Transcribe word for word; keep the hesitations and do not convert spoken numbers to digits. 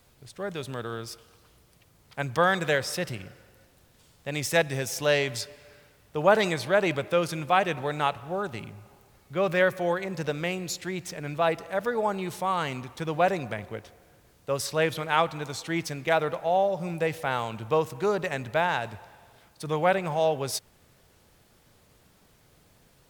destroyed those murderers, and burned their city. Then he said to his slaves, "The wedding is ready, but those invited were not worthy. Go therefore into the main streets and invite everyone you find to the wedding banquet." Those slaves went out into the streets and gathered all whom they found, both good and bad. So the wedding hall was